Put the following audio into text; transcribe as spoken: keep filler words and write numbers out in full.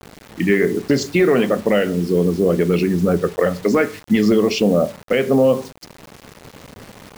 или тестирование, как правильно называть, я даже не знаю, как правильно сказать, не завершено. Поэтому